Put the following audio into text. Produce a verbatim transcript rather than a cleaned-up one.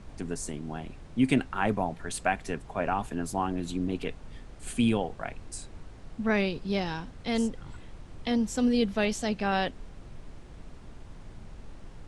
the same way. You can eyeball perspective quite often as long as you make it feel right. Right, yeah. And so. and some of the advice I got